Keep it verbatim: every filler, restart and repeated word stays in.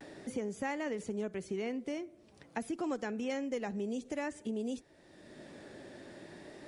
En sala del señor presidente, así como también de las ministras y ministros.